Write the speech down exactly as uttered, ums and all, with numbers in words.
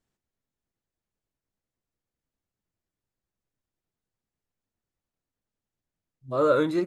Valla öncelikle